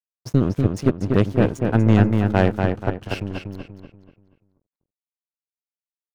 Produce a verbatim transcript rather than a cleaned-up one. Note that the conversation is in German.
Es gibt Fläche, es kann näher, näher, drei, drei, praktischen